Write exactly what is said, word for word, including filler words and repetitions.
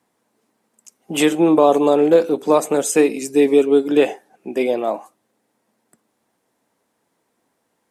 Жердин баарынан эле ыплас нерсе издей бербегиле, — деген ал.